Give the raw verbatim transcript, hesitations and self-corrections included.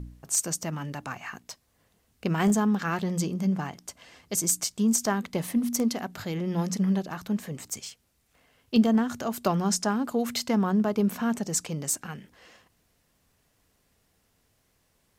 das der Mann dabei hat. Gemeinsam radeln sie in den Wald. Es ist Dienstag, der fünfzehnten April neunzehnhundertachtundfünfzig. In der Nacht auf Donnerstag ruft der Mann bei dem Vater des Kindes an.